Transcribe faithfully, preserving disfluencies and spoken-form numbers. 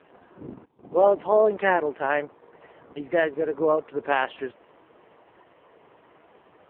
Well, it's hauling cattle time. These guys got to go out to the pastures.